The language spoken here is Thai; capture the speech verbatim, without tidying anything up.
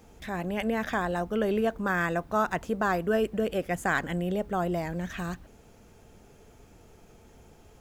ค่ะเนี่ยเนี่ยค่ะเราก็เลยเรียกมาแล้วก็อธิบายด้วยด้วยเอกสารอันนี้เรียบร้อยแล้วนะคะ